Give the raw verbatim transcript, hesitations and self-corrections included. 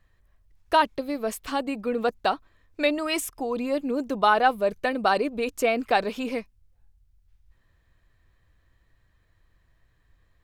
ਘੱਟ ਵਿਵਸਥਾ ਦੀ ਗੁਣਵੱਤਾ ਮੈਨੂੰ ਇਸ ਕੋਰੀਅਰ ਨੂੰ ਦੁਬਾਰਾ ਵਰਤਣ ਬਾਰੇ ਬੇਚੈਨ ਕਰ ਰਹੀ ਹੈ।